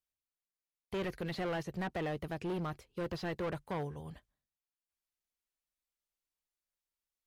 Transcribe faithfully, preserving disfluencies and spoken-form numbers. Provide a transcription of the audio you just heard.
Tiedätkö ne sellaiset näpelöitävät limat, joita sai tuoda kouluun?